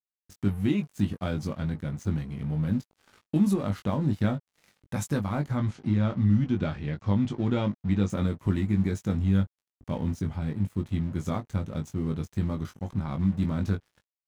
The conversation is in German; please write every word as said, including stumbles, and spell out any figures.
Es bewegt sich also eine ganze Menge im Moment. Umso erstaunlicher, dass der Wahlkampf eher müde daherkommt oder, wie das eine Kollegin gestern hier bei uns im H R-Info-Team gesagt hat, als wir über das Thema gesprochen haben, die meinte,